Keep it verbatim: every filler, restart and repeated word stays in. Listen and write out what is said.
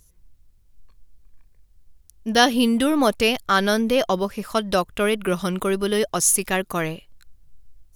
The হিন্দুৰ মতে, আনন্দে অৱশেষত ডক্টৰেট গ্ৰহণ কৰিবলৈ অস্বীকাৰ কৰে।